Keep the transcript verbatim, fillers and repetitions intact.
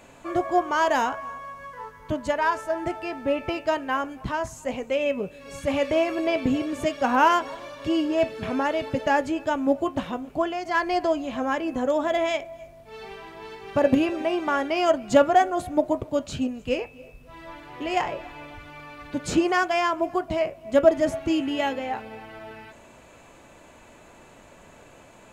जरासंध को मारा तो जरासंध के बेटे का नाम था सहदेव। सहदेव ने भीम से कहा कि ये हमारे पिताजी का मुकुट हमको ले जाने दो, ये हमारी धरोहर है। पर भीम नहीं माने और जबरन उस मुकुट को छीन के ले आए। तो छीना गया मुकुट है, जबरदस्ती लिया गया।